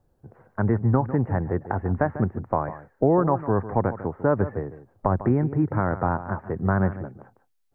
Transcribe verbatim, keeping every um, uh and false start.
and is not intended as investment advice or an offer of products or services by B N P Paribas Asset Management.